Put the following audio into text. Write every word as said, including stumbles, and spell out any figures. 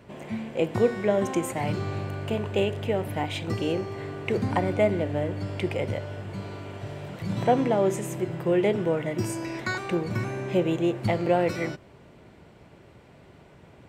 A good blouse design can take your fashion game to another level together. From blouses with golden borders to heavily embroidered